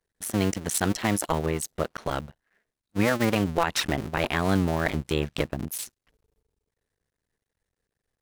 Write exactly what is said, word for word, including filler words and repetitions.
listening to the Sometimes Always Book Club. We are reading Watchmen by Alan Moore and Dave Gibbons.